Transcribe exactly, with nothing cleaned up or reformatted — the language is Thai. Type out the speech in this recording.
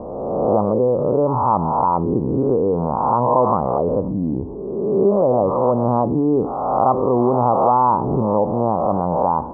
ยังไม่ได้เริ่มทำตามสิ่งที่ตัวเองตั้งเป้าหมายไว้สักทีซึ่งหลายๆคนนะฮะที่รับรู้นะครับว่าคิงลบเนี่ยกำลังจะ